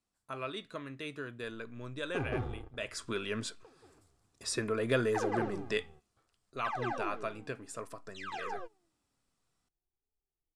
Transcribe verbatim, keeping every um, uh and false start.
alla lead commentator del mondiale rally, Bex Williams. Essendo lei gallese, ovviamente la puntata, l'intervista l'ho fatta in inglese.